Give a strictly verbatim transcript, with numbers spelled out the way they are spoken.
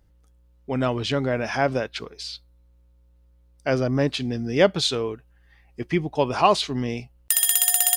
When I was younger, I didn't have that choice. As I mentioned in the episode, if people call the house for me,